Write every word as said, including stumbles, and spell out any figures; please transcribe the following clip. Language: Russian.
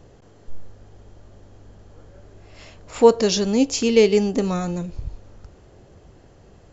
фото жены тиля линдеманна